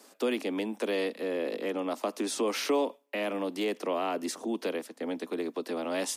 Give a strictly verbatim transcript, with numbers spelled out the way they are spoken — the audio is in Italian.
attori che mentre eh, non ha fatto il suo show erano dietro a discutere effettivamente quelli che potevano essere